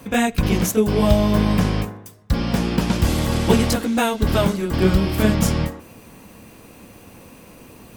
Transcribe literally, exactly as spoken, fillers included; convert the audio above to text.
back against the wall. What you talking about with all your girlfriends?